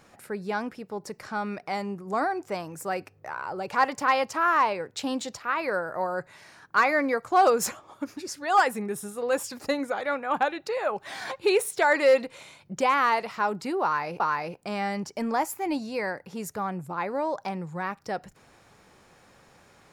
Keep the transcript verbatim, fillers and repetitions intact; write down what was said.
for young people to come and learn things like uh, like how to tie a tie or change a tire or iron your clothes. I'm just realizing this is a list of things I don't know how to do. He started Dad, How Do I? And in less than a year, he's gone viral and racked up